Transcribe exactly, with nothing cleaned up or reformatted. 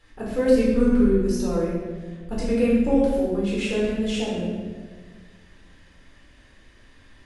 At first he pooh-poohed the story, but he became thoughtful when she showed him the shadow.